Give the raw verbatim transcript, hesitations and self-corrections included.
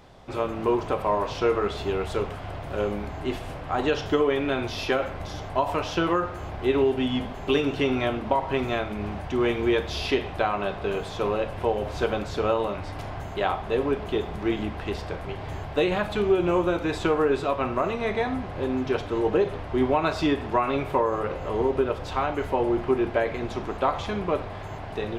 On most of our servers here, so um, if I just go in and shut off a server, it will be blinking and bopping and doing weird shit down at the four seven surveillance. Yeah, they would get really pissed at me. They have to know that this server is up and running again in just a little bit. We want to see it running for a little bit of time before we put it back into production, but then